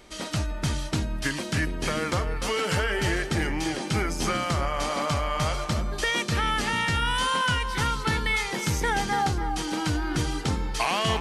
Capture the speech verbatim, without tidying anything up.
दिल की तड़प है ये इंतजार, देखा है आज हमने सनम।